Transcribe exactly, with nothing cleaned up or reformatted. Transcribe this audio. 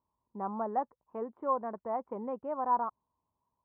நம்ம luck health show நடத்த சென்னைக்கே வராராம்.